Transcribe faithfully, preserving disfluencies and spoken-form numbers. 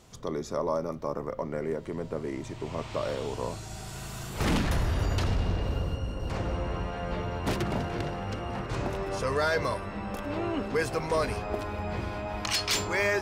Lisää lainan tarve on neljäkymmentäviisituhatta euroa. So Raimo, where's the money? Where's